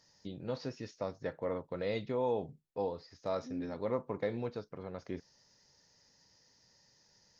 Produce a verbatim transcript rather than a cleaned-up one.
Y no sé si estás de acuerdo con ello o, o si estás en Mm, desacuerdo, porque hay muchas personas que